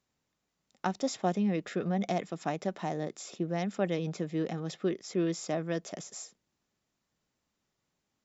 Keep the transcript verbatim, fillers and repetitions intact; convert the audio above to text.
after spotting a recruitment ad for fighter pilots he went for the interview and was put through several tests